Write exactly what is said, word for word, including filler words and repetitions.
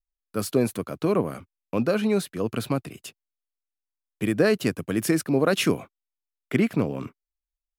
достоинство которого он даже не успел просмотреть. «Передайте это полицейскому врачу!» — крикнул он.